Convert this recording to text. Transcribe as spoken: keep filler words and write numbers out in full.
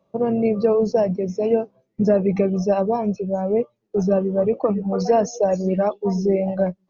amahoro n'ibyo uzagezayo nzabigabiza abanzi bawe uzabiba ariko ntuzasarura uzenga